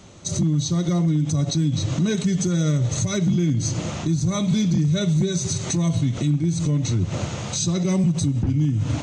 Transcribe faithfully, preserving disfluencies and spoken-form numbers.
to Shagamu interchange, make it uh, five lanes, is handling the heaviest traffic in this country. Shagamu to Benin.